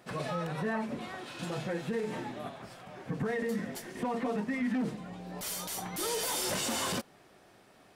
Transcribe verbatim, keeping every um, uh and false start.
To my friend Zach, to my friend Jake, for Brandon. The song's called The Thing You Do.